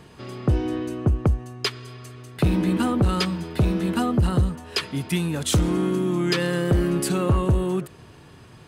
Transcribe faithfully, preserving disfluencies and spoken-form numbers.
乒乒乓乓，乒乒乓乓，一定要出人头地。